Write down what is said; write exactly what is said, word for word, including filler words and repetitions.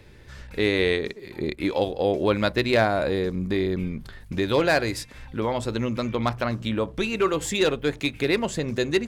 Eh, eh, o, o, o en materia eh, de, de dólares lo vamos a tener un tanto más tranquilo, pero lo cierto es que queremos entender